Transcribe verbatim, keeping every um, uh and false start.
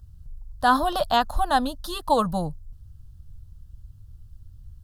তাহলে এখন আমি কি করব?